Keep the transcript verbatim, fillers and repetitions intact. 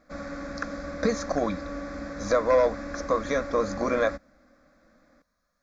Pyskuj! Zawołał spojrzęto z góry na